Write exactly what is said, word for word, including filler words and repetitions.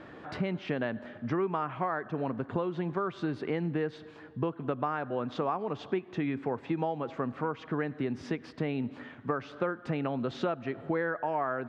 attention and drew my heart to one of the closing verses in this book of the Bible. And so I want to speak to you for a few moments from First Corinthians sixteen, verse thirteen on the subject, where are